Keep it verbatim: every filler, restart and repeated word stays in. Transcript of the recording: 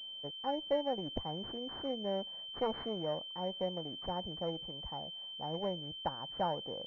iFamily 谈心室呢，就是由 iFamily 家庭教育平台来为你打造的